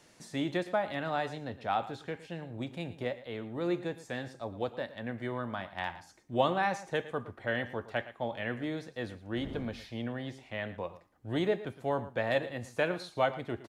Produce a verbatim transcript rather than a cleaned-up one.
See, just by analyzing the job description, we can get a really good sense of what the interviewer might ask. One last tip for preparing for technical interviews is read the Machinery's Handbook. Read it before bed instead of swiping through